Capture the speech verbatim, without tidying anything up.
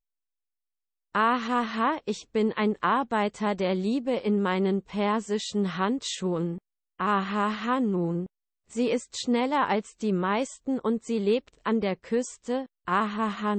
Ahaha, ich bin ein Arbeiter der Liebe in meinen persischen Handschuhen. Ahaha nun. Sie ist schneller als die meisten und sie lebt an der Küste. Ahaha.